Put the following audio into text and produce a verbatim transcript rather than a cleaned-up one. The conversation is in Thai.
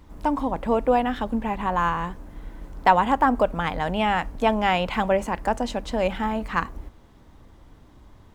ต้องขอโทษด้วยนะคะคุณแพรธาราแต่ว่าถ้าตามกฎหมายแล้วเนี่ยยังไงทางบริษัทก็จะชดเชยให้ค่ะ